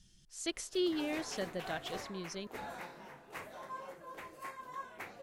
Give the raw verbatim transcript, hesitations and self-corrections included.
Sixty years, said the Duchess, musing.